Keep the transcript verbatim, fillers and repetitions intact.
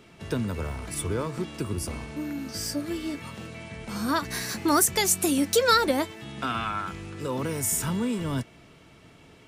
ってんだから、そりゃ降ってくるさ。うん、そういえば。あ、もしかして雪もある？ああ、俺寒いのは